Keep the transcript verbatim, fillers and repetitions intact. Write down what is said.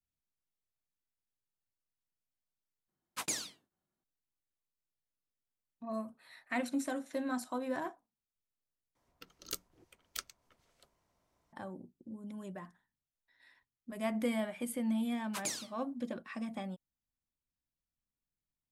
اه، عارف نفسي اروح فيلم مع صحابي بقى، او ونويبع. بجد بحس ان هي مع الصحاب بتبقى حاجة تانية.